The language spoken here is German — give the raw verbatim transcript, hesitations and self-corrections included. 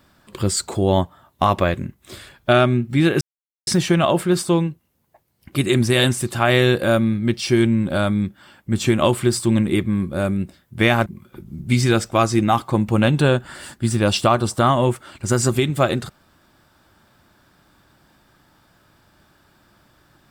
WordPress-Core arbeiten. Ähm, wie gesagt, ist eine schöne Auflistung, geht eben sehr ins Detail ähm, mit schönen ähm, mit schönen Auflistungen eben, ähm, wer hat, wie sieht das quasi nach Komponente, wie sieht der Status da auf. Das heißt auf jeden Fall interessant.